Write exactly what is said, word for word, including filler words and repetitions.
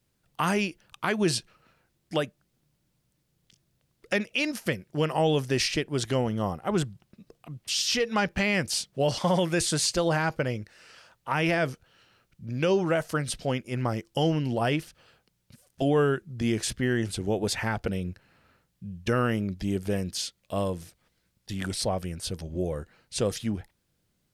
I I was like an infant when all of this shit was going on. I was shitting my pants while all of this was still happening. I have no reference point in my own life for the experience of what was happening during the events of the Yugoslavian Civil War. So if you